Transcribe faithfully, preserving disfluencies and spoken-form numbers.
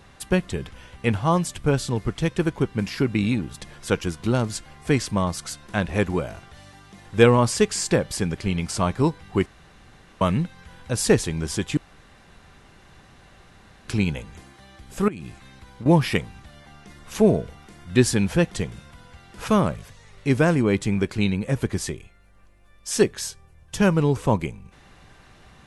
Expected, enhanced personal protective equipment should be used, such as gloves, face masks, and headwear. There are six steps in the cleaning cycle, which one. Assessing the situation. Cleaning. three. Washing. four. Disinfecting. five. Evaluating the cleaning efficacy. six. Terminal fogging.